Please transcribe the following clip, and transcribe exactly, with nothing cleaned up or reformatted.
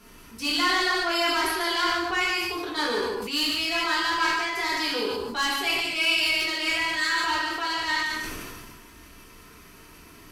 జిల్లాలలో పోయే బస్సులలో రూపాయి తీసుకుంటున్నారు. దీని మీద మళ్ళా పట్టణ ఛార్జీలు. బస్సు ఎక్కితే